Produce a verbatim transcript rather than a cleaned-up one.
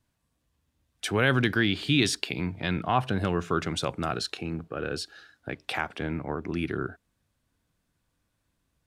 to whatever degree he is king, and often he'll refer to himself not as king, but as like captain or leader.